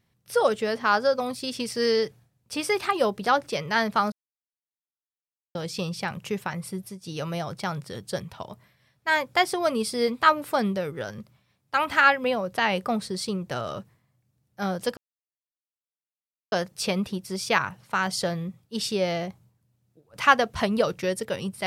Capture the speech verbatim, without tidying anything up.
自我觉察这东西其实其实它有比较简单的方式的现象去反思自己有没有这样子的症头。那但是问题是大部分的人当他没有在共识性的呃这个前提之下发生一些他的朋友觉得这个人一直在